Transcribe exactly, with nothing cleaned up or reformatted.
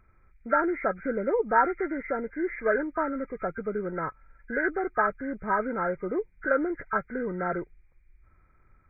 దాని సభ్యులలో భారతదేశానికి స్వయంపాలనకు కట్టుబడి ఉన్న లేబర్ పార్టీ భావి నాయకుడు క్లెమెంట్ అట్లీ ఉన్నారు.